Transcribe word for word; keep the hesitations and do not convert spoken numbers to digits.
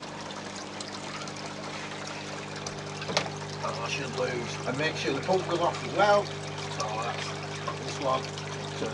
Oh, I should lose. And make sure the pump goes off as well. So that's this one.